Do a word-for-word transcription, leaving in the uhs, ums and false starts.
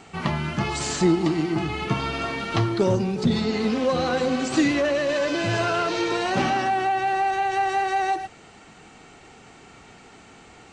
是讲真原是